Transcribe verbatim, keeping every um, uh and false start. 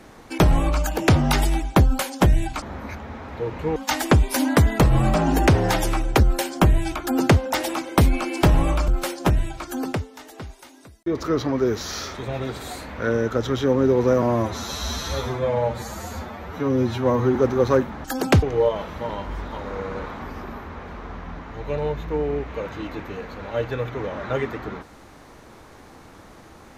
お疲れ様です。お疲れ様です。えー、勝ち越しおめでとうございます。ありがとうございます。今日の一番振り返ってください。今日はまああの他の人から聞いてて、その相手の人が投げてくる